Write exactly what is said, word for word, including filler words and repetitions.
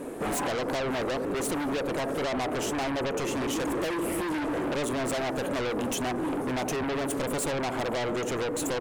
Środowiska lokalnego. Jest to biblioteka, która ma też najnowocześniejsze w tej chwili rozwiązania technologiczne. Inaczej mówiąc, profesor na Harvardzie czy w Oxfordzie